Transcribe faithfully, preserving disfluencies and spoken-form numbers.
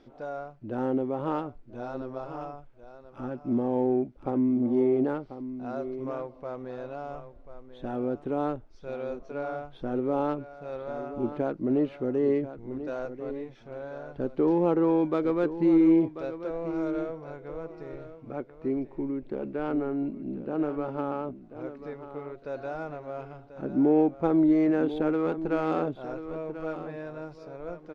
Danavaha Danavaha Atmaupamyena Atmaupamyena Savatra Saratra Sarva Bhutatmanishvare Bhutatmanishvare Tatoharo Bhagavati Tatoharo Bhagavati Bhaktim Kuruta Danavaha Bhaktim Kuruta Danavaha Atmaupamyena Sarvatra Atmaupamyena Sarvatra